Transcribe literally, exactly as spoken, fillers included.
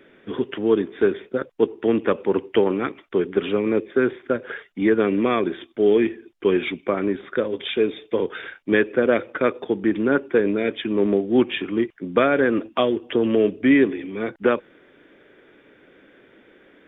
otvori cesta od Ponta Portona, to je državna cesta, i jedan mali spoj, to je županijska od šesto metara, kako bi na taj način omogućili barem automobilima da